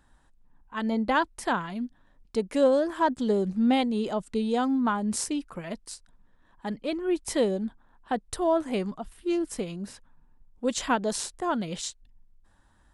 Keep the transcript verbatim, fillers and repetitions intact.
And in that time the girl had learned many of the young man's secrets, and in return had told him a few things which had astonished.